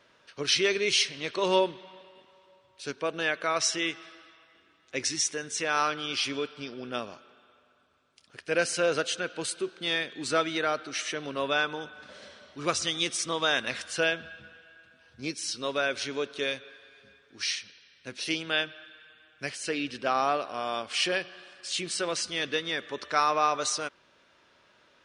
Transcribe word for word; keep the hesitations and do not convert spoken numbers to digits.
Horší je, když někoho přepadne jakási existenciální životní únava, které se začne postupně uzavírat už všemu novému, už vlastně nic nové nechce, nic nové v životě už nepřijme, nechce jít dál a vše, s čím se vlastně denně potkává ve svém